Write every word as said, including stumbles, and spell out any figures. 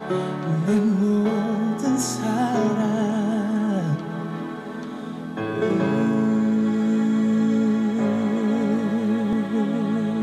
내 모든 사랑